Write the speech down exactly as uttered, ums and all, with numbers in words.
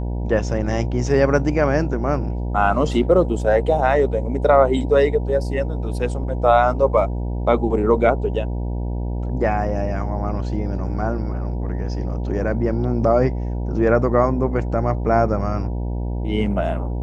Ya esa vaina de quince ya prácticamente, mano. Ah, no, sí, pero tú sabes que, ajá, yo tengo mi trabajito ahí que estoy haciendo, entonces eso me está dando para cubrir los gastos ya. Ya, ya, ya, mano, sí, menos mal, mano, porque si no estuvieras bien mandado y te tuviera tocado un dope está más plata, mano. Sí, mano.